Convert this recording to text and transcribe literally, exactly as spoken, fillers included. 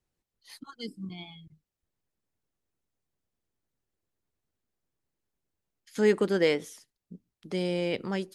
そうですね。そういうことです。で、まあ、一